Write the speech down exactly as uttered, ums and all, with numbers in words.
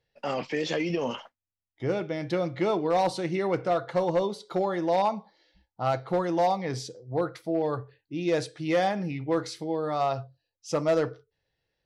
Uh, Fish, how you doing? Good, man. Doing good. We're also here with our co-host, Corey Long. Uh, Corey Long has worked for E S P N. He works for uh, some other